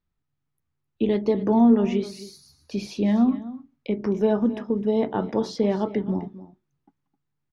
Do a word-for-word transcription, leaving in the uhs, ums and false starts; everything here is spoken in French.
Il était bon logisticien et pouvait retrouver à bosser rapidement.